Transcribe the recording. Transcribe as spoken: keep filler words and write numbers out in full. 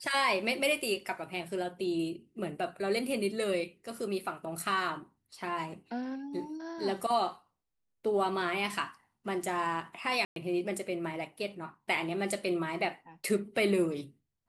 ใช่ไม่ไม่ได้ตีกับกำแพงคือเราตีเหมือนแบบเราเล่นเทนนิสเลยก็คือมีฝั่งตรงข้ามใช่อ่าแล้วก็ตัวไม้อะค่ะมันจะถ้าอย่างเทนนิสมันจะเป็นไม้แร็กเก็ตเนาะแต่อันเนี้ยมันจะเป็นไม้แบบค่ะทึบไปเลย